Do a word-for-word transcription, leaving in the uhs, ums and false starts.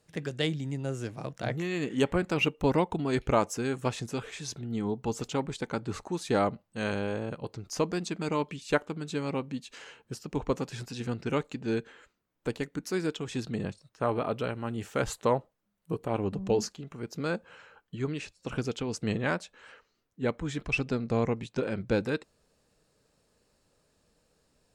tego daily nie nazywał, tak? Nie, nie, nie. Ja pamiętam, że po roku mojej pracy właśnie trochę się zmieniło, bo zaczęła być taka dyskusja e, o tym, co będziemy robić, jak to będziemy robić. Więc to był chyba dwa tysiące dziewiąty rok, kiedy tak jakby coś zaczęło się zmieniać. Całe Agile Manifesto dotarło do Polski, powiedzmy, i u mnie się to trochę zaczęło zmieniać. Ja później poszedłem do robić do Embedded.